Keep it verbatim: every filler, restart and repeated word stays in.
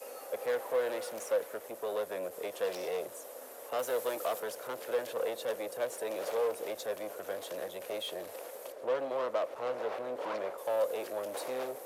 a care coordination site for people living with H I V AIDS. Positive Link offers confidential H I V testing as well as H I V prevention education. To learn more about Positive Link, you may call eight one two,